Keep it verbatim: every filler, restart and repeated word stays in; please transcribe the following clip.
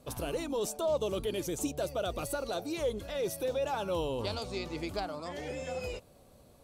Mostraremos todo lo que necesitas para pasarla bien este verano. Ya nos identificaron, ¿no?